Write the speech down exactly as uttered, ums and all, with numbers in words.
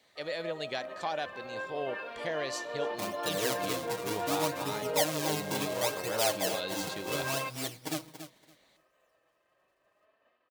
evidently got caught up in the whole Paris Hilton interview about where he was to uh,